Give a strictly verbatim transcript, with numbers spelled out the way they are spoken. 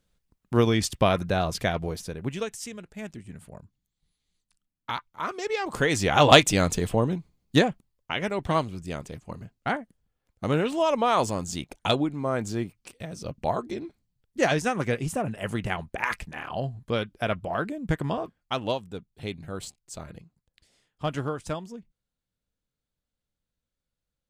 released by the Dallas Cowboys today. Would you like to see him in a Panthers uniform? I, I maybe I'm crazy. I like D'Onta Foreman. Yeah, I got no problems with D'Onta Foreman. All right. I mean, there's a lot of miles on Zeke. I wouldn't mind Zeke as a bargain. Yeah, he's not like a, he's not an every down back now, but at a bargain, pick him up. I love the Hayden Hurst signing. Hunter Hurst Helmsley.